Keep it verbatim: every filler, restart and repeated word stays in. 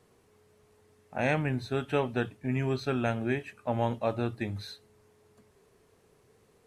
I am in search of that universal language, among other things.